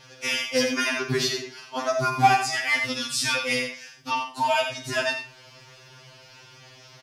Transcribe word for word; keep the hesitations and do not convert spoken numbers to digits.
Et même le péché, on ne peut pas dire être de Dieu et donc cohabiter avec